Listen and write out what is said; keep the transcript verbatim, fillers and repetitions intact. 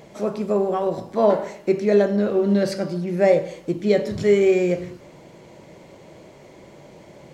Une fois qu'il va au, au repas, et puis à la, aux noces quand il y va, et puis à toutes les...